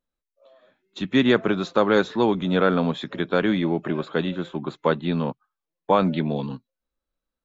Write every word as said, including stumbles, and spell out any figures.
Теперь я предоставляю слово Генеральному секретарю Его Превосходительству господину Пан Ги Муну.